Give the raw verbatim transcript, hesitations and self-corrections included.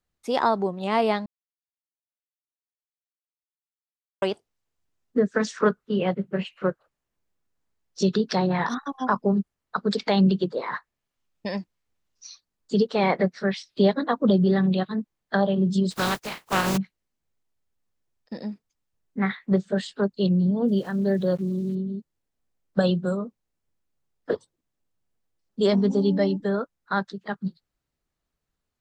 si albumnya yang The First Fruit, iya The First Fruit. Jadi kayak ah. aku aku ceritain dikit ya. Mm-mm. Jadi kayak The First, dia kan aku udah bilang dia kan uh, religius banget ya orangnya. Mm-mm. Nah, The First Fruit ini diambil dari Bible, diambil oh. dari Bible, Alkitab.